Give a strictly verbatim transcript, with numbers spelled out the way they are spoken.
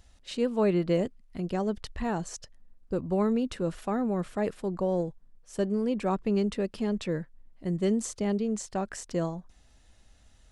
She avoided it and galloped past, but bore me to a far more frightful goal, suddenly dropping into a canter, and then standing stock still.